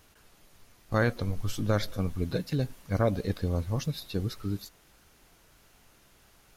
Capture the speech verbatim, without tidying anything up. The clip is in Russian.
Поэтому государства-наблюдатели рады этой возможности высказать